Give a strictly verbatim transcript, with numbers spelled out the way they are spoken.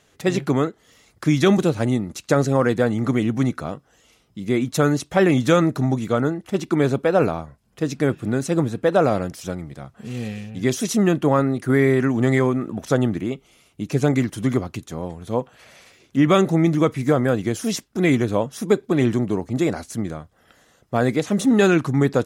퇴직금은 네. 그 이전부터 다닌 직장 생활에 대한 임금의 일부니까 이게 이천십팔 년 이전 근무기간은 퇴직금에서 빼달라. 퇴직금에 붙는 세금에서 빼달라라는 주장입니다. 예. 이게 수십 년 동안 교회를 운영해온 목사님들이 이 계산기를 두들겨 봤겠죠. 그래서 일반 국민들과 비교하면 이게 수십 분의 일에서 수백 분의 일 정도로 굉장히 낮습니다. 만약에 삼십 년을 근무했다